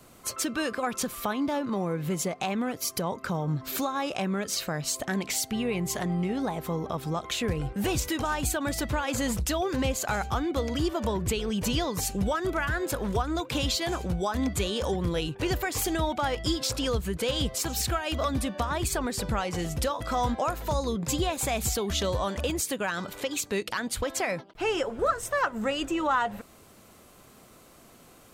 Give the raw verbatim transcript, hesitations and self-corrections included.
To book or to find out more, visit emirates dot com. Fly Emirates first and experience a new level of luxury. This Dubai Summer Surprises, don't miss our unbelievable daily deals. One brand, one location, one day only. Be the first to know about each deal of the day. Subscribe on dubai summer surprises dot com or follow D S S Social on Instagram, Facebook and Twitter. Hey, what's that radio ad?